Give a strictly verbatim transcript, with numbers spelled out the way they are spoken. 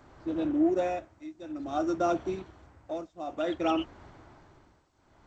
सिर नूर है, इसने नमाज अदा की और सहाबाए किराम